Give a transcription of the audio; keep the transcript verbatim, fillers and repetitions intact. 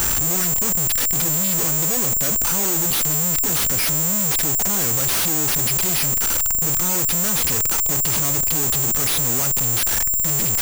More important, it would need undeveloped that power which we use especially means to acquire by serious education, the power to master what does not appeal to the personal likings and interests.